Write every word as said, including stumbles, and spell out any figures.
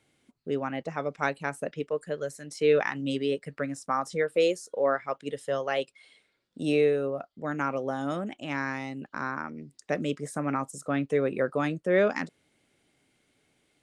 We wanted to have a podcast that people could listen to, and maybe it could bring a smile to your face or help you to feel like you were not alone, and um, that maybe someone else is going through what you're going through. And